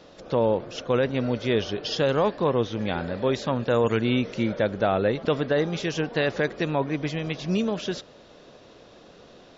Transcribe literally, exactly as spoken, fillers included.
To szkolenie młodzieży szeroko rozumiane, bo i są te orliki i tak dalej, to wydaje mi się, że te efekty moglibyśmy mieć mimo wszystko.